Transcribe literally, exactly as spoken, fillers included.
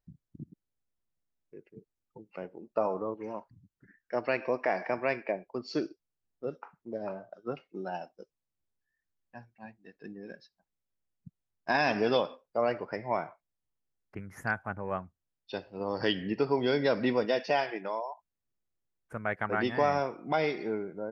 Không phải Vũng Tàu đâu đúng không? Cam Ranh có cảng Cam Ranh, cảng quân sự rất là rất là Cam Ranh, để tôi nhớ lại xem. À nhớ rồi, Cam Ranh của Khánh Hòa. Chính xác Phan Hồ Ông. Chuẩn rồi, hình như tôi không nhớ nhầm, đi vào Nha Trang thì nó Sân bay Cam phải Ranh đi ấy. qua bay, ừ đấy,